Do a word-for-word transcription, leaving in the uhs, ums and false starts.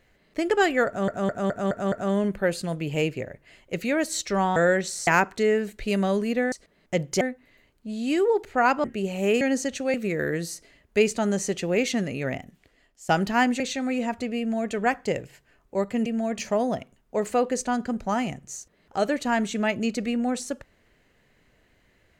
Think about your own, own, own, own, own personal behavior. If you're a strong, adaptive P M O leader, adapter, you will probably behave in a situation of yours based on the situation that you're in. Sometimes you're in a situation where you have to be more directive or can be more trolling or focused on compliance. Other times you might need to be more supportive.